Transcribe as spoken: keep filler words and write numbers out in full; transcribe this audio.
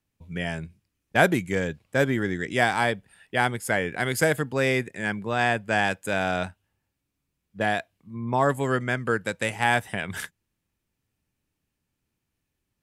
Man, that'd be good. That'd be really great. Yeah, I yeah, I'm excited. I'm excited for Blade, and I'm glad that uh, that Marvel remembered that they have him.